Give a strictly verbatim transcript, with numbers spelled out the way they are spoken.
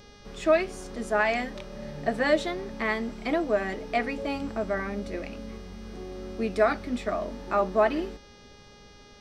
choice, desire, aversion, and, in a word, everything of our own doing. We don't control our body,